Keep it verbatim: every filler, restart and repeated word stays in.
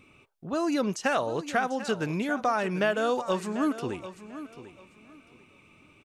William Tell William traveled Tell to the nearby meadow, the nearby of Rootley.